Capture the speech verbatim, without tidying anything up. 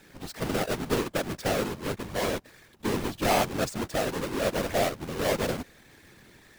just coming out every day with that mentality of working hard, doing his job, and that's the mentality that we all got to have. You know, we all got to